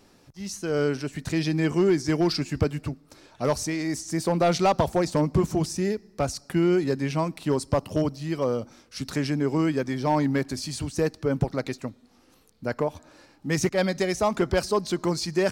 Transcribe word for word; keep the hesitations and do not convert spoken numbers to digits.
dix, euh, je suis très généreux et zéro, je ne suis pas du tout. Alors ces, ces sondages-là, parfois, ils sont un peu faussés parce qu'il y a des gens qui n'osent pas trop dire euh, je suis très généreux. Il y a des gens, ils mettent six ou sept, peu importe la question. D'accord ? Mais c'est quand même intéressant que personne ne se considère